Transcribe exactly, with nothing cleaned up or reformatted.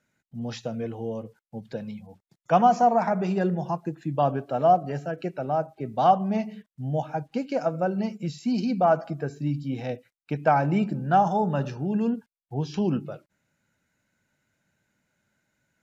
मुश्तमिल हो और मुब्तनी हो। कमा सर्रह बिही अल-मुहक्किक फी बाब तलाक, जैसा कि तलाक के बाब में मुहक्किक अव्वल ने इसी ही बात की तस्रीह की है कि तालीक ना हो मजहूलुल हुसूल पर।